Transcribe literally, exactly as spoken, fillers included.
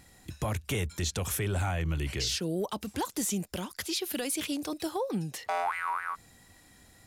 Parkett ist doch viel heimeliger. Schon, aber Platten sind praktischer für unsere Kinder und den Hund.